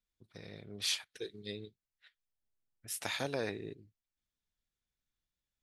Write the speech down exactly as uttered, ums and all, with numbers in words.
آه، مش هت... يعني استحالة.